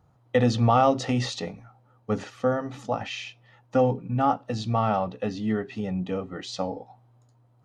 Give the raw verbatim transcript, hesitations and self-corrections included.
It is mild-tasting, with firm flesh, though not as mild as European Dover sole.